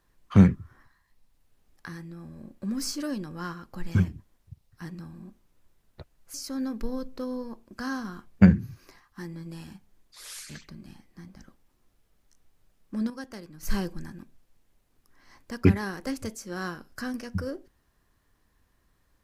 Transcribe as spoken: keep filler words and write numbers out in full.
はい。あの面白いのはこれ、はい。あの最初の冒頭が、はい。あのね、えっとね、なんだろう、物語の最後なの。だかえ、ら私たちは観客